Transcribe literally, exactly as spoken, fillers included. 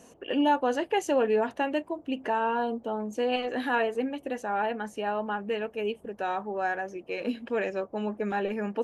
La cosa es que se volvió bastante complicada, entonces a veces me estresaba demasiado más de lo que disfrutaba jugar, así que por eso como que me alejé un poco.